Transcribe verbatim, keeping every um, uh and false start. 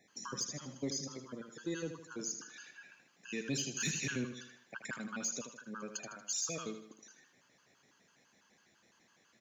first time voicing what I did because the initial video I kind of messed up in the tap. So